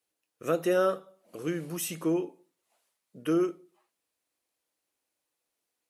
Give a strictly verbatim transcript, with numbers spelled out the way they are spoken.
vingt et un rue Boucicaut, deux,